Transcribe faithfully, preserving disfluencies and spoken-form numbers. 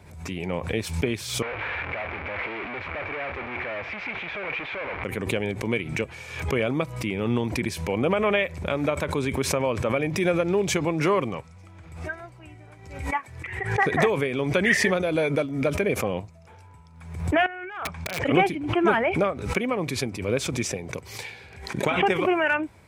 e spesso capita che l'espatriato dica sì sì ci sono ci sono perché lo chiami nel pomeriggio, poi al mattino non ti risponde, ma non è andata così questa volta. Valentina D'Annunzio, buongiorno. Sono qui, sono sveglia. Dove? Lontanissima dal, dal, dal telefono? No no no, ecco, perché ti sente male? No, no, prima non ti sentivo, adesso ti sento. Quante, vo-